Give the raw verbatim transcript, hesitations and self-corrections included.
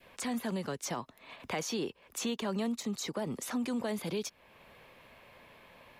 찬성을 거쳐 다시 지경연 춘추관 성균관사를